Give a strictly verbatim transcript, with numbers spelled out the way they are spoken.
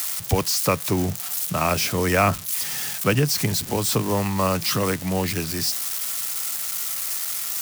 podstatu nášho ja. Vedeckým spôsobom človek môže zistiť